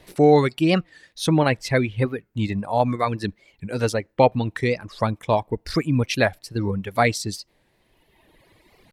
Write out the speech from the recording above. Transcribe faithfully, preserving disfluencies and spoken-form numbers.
for a game. Someone like Terry Hibbert needed an arm around him, and others like Bob Moncur and Frank Clark were pretty much left to their own devices.